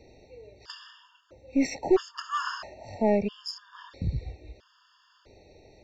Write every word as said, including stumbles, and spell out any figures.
Искусство Хари.